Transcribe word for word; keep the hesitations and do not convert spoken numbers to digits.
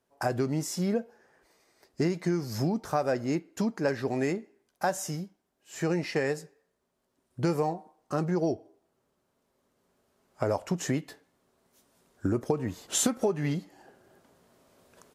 à domicile et que vous travaillez toute la journée assis sur une chaise devant un bureau. Alors tout de suite, le produit. Ce produit